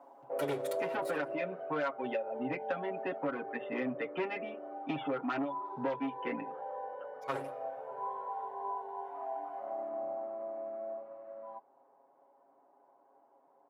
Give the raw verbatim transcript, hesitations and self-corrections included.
Esa operación fue apoyada directamente por el presidente Kennedy y su hermano Bobby Kennedy.